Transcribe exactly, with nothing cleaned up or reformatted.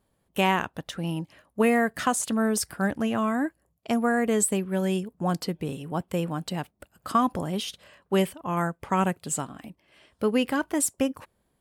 gap between where customers currently are and where it is they really want to be, what they want to have accomplished with our product design. But we got this big